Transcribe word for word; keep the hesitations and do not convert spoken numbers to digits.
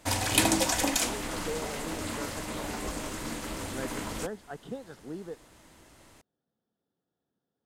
I can't just leave it